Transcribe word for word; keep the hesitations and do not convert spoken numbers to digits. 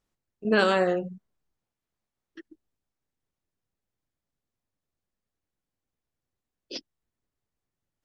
Não, é.